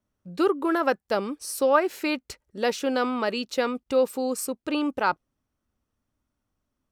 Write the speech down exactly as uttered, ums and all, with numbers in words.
दुर्गुणवत्तं सोइफिट् लशुनम् मरीचम् tofu supreme प्राप्तम्।